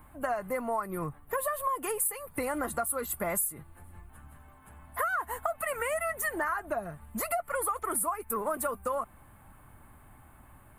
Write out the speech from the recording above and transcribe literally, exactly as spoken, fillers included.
Nada, demônio! Eu já esmaguei centenas da sua espécie. Ah, o primeiro de nada! Diga pros outros oito onde eu tô.